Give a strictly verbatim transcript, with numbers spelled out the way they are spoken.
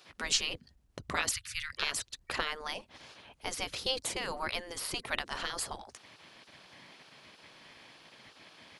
Brigitte, the prosecutor asked kindly, as if he too were in the secret of the household.